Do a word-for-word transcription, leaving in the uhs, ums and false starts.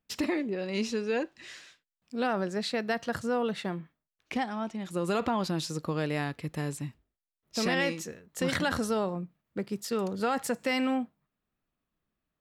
שתי מיליון איש הזאת. לא, אבל זה שידעת לחזור לשם. כן, אמרתי נחזור. זה לא פעם ראשונה שזה קורה לי, הקטע הזה. זאת אומרת, צריך לחזור, בקיצור. זו עצתנו